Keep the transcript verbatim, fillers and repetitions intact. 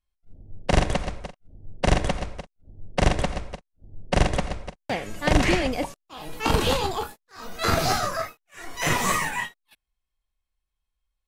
I'm doing a... I'm doing a...